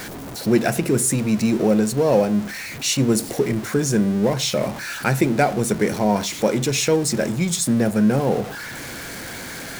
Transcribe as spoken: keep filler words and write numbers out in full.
with, I think it was C B D oil as well, and she was put in prison in Russia. I think that was a bit harsh, but it just shows you that you just never know.